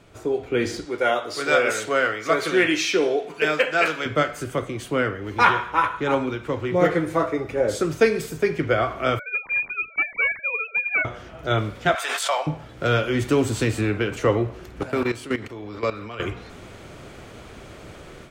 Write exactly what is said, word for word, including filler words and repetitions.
Thought police without the swearing. Without the swearing. So Luckily, it's really short. now, now that we're back to fucking swearing, we can get, get on with it properly. Mike and fucking Kev. Some things to think about. Uh, um, Captain Tom, uh, whose daughter seems to be in a bit of trouble, for building a swimming pool with a lot of money.